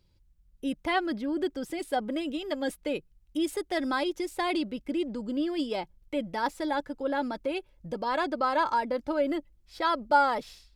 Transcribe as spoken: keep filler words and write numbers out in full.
इत्थै मजूद तुसें सभनें गी नमस्ते। इस तरमाही च साढ़ी बिक्करी दुगनी होई ऐ ते दस लक्ख कोला मते दुबारा दुबारा आर्डर थ्होए न। शाबाश!